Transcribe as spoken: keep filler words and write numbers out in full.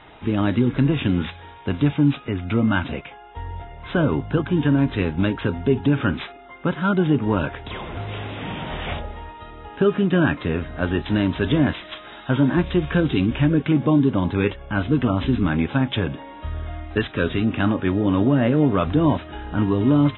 the ideal conditions, the difference is dramatic. So, Pilkington Active makes a big difference. But how does it work? Pilkington Active, as its name suggests, has an active coating chemically bonded onto it as the glass is manufactured. This coating cannot be worn away or rubbed off and will last